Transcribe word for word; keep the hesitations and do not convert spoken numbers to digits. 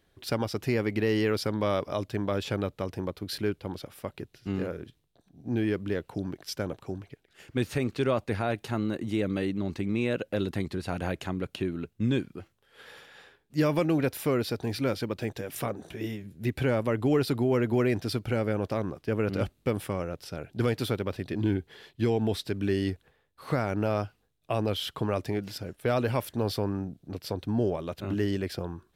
Så massa tv-grejer och sen bara allting bara kände att allting bara tog slut. Han bara så här, fuck it. Mm. Jag, nu blir jag komik, stand-up-komiker. Men tänkte du att det här kan ge mig någonting mer? Eller tänkte du så här, det här kan bli kul nu? Jag var nog rätt förutsättningslös. Jag bara tänkte, fan, vi, vi prövar. Går det så går det, går det inte så prövar jag något annat. Jag var rätt mm. öppen för att så här, det var inte så att jag bara tänkte, nu, jag måste bli stjärna, annars kommer allting så här. För jag har aldrig haft någon sån, något sånt mål att mm. bli liksom